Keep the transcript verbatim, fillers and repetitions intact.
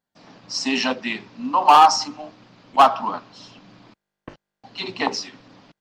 seja de, no máximo, quatro anos. O que ele quer dizer?